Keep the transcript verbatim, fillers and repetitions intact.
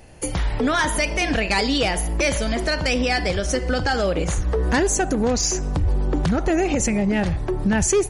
No acepten regalías, es una estrategia de los explotadores. Alza tu voz, no te dejes engañar. Naciste